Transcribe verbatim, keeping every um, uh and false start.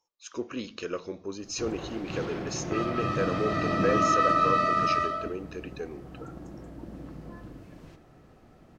Scoprì che la composizione chimica delle stelle era molto diversa da quanto precedentemente ritenuto.